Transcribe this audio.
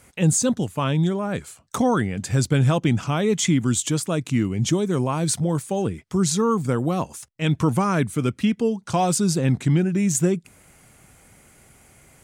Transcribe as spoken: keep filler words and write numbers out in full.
and simplifying your life. Corient has been helping high achievers just like you enjoy their lives more fully, preserve their wealth, and provide for the people, causes, and communities they